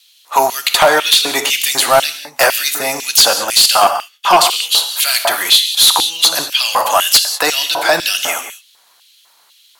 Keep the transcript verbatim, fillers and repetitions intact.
who worked tirelessly to keep things running, everything would suddenly stop. Hospitals, factories, schools, and power plants, they all depend on you.